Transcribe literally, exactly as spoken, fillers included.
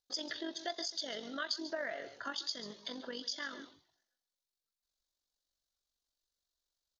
include Featherstone, Martinborough, Carterton and Greytown.